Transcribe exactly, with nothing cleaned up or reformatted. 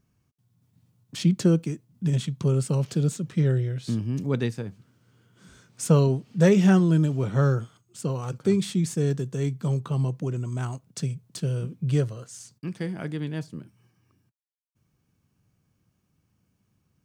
She took it. Then she put us off to the superiors. Mm-hmm. What'd they say? So they handling it with her. So I okay. think she said that they gonna come up with an amount to to give us. Okay, I'll give you an estimate.